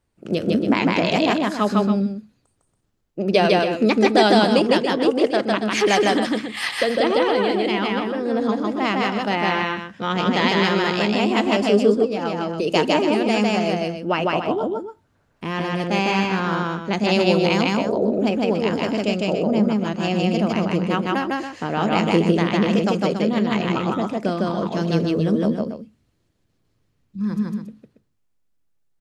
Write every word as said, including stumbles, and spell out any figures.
những những bạn trẻ là không không giờ, giờ nhắc cái tên mình biết là biết biết tên là là là tên chính xác là như thế nào không không làm. Và mà hiện tại mà em thấy theo theo xu hướng giờ chị cảm thấy nó đang về hoài cổ, à là người ta là theo quần áo cũ, theo quần áo các trang cũ, nên là theo những cái đồ ăn truyền thống đó. Và rõ ràng thì hiện tại những cái công ty nó lại mở ra cái cơ hội cho nhiều nhiều lớn lớn tuổi.